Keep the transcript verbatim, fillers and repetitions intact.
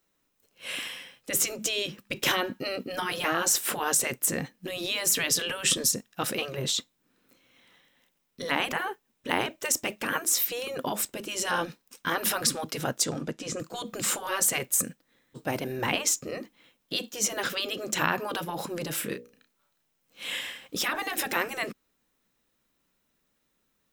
Das sind die bekannten Neujahrsvorsätze, New Year's Resolutions auf Englisch. Leider bleibt es bei ganz vielen oft bei dieser Anfangsmotivation, bei diesen guten Vorsätzen. Bei den meisten geht diese nach wenigen Tagen oder Wochen wieder flöten. Ich habe in den vergangenen